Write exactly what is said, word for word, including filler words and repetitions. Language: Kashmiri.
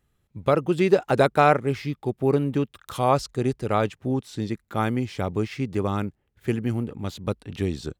برگزیدٕ اداکار رشی کپوٗرَن دِیُت خاص کٔرِتھ راجپوت سٕنٛزِ کامہِ شابٲشی دِوان فلمہِ ہُنٛد مثبت جٲیزٕ۔